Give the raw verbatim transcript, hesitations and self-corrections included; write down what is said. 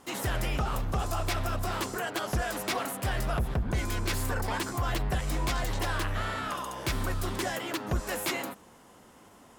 Десятый продолжаем сбор скальпов. Мими, Мистер Мак, Мальта и Мальта. Мы тут горим, будто семь.